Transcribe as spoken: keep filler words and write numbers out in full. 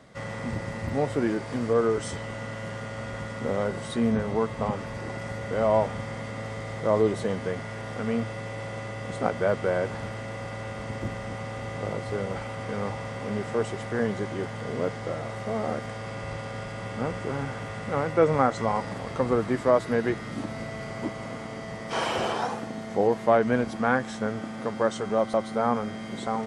Most of the inverters that I've seen and worked on, they all they all do the same thing. I mean, it's not that bad, but uh, you know, when you first experience it, you what the fuck? Not, uh, no, it doesn't last long. It comes with a defrost, maybe four or five minutes max. Then compressor drops ups down, and the sound.